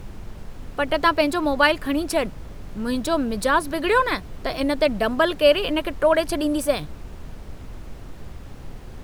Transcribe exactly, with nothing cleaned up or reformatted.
पट तां पंहिंजो मोबाइल खणी छॾ। मुंहिंजो मिजाज़ बिगड़ियो न त इन ते डंबल केरे इन खे टोड़े छॾींदीसैं।